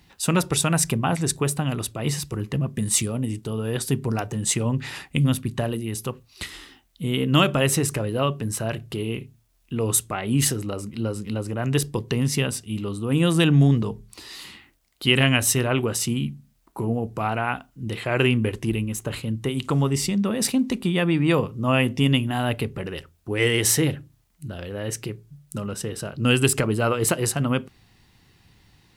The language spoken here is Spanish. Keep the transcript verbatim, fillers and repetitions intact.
Son las personas que más les cuestan a los países por el tema pensiones y todo esto y por la atención en hospitales y esto. Eh, no me parece descabellado pensar que los países, las, las, las grandes potencias y los dueños del mundo quieran hacer algo así como para dejar de invertir en esta gente y como diciendo, es gente que ya vivió, no tienen nada que perder. Puede ser. La verdad es que no lo sé, esa, no es descabellado, esa, esa no me...